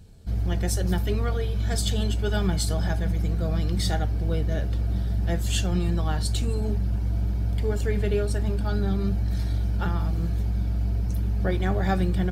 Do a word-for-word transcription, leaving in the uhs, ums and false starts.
Like I said, nothing really has changed with them. I still have everything going set up the way that I've shown you in the last two, two or three videos, I think, on them. Um, right now we're having kind of